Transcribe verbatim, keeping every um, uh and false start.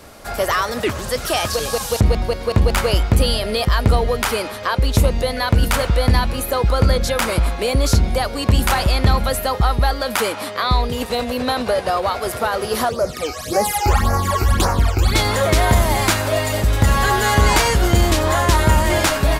Cause all them bitches are catch it. Wait, wait, wait, wait, wait, wait, damn, there I go again. I be trippin', I be flippin', I be so belligerent. Man, this shit that we be fighting over so irrelevant. I don't even remember though, I was probably hella big. Let's go. Yeah. I'm not living life.